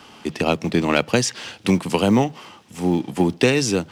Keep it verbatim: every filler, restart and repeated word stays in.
été raconté dans la presse. Donc vraiment, vos, vos thèses